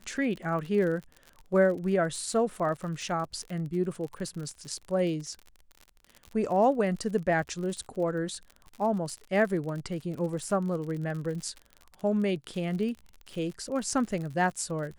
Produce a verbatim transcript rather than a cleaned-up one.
treat out here where we are so far from shops and beautiful Christmas displays. We all went to the bachelor's quarters, almost everyone taking over some little remembrance, homemade candy, cakes, or something of that sort.